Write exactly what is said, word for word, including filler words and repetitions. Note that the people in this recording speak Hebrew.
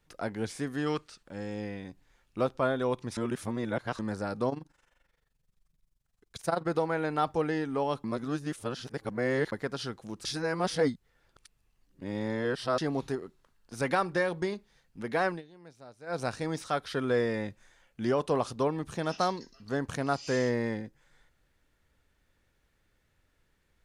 אגרסיביות, לא התפלא לראות מסוים לפעמים, לקח עם איזה אדום. קצת בדומה לנפולי, לא רק מגדוז יפעל שתקבל בקטע של קבוצה, שזה מה שהיא. זה גם דרבי, וגם הם נראים מזעזע, זה הכי משחק של להיות או לחדול מבחינתם, ומבחינת